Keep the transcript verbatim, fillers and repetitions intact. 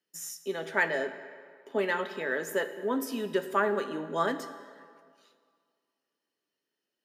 s- you know, trying to point out here is that once you define what you want,